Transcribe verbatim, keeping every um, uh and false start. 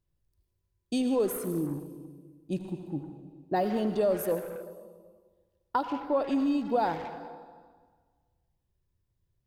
ihe osimiri, ikuku na ihe ndị ọzọ. Akụkọ ihu igwe a